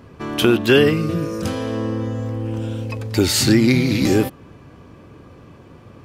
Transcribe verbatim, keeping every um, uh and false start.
today to see if